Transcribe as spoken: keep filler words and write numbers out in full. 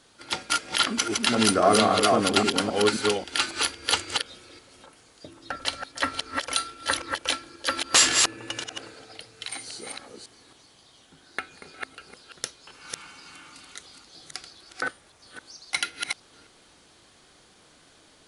Man die Lager einfach nach unten aus, so.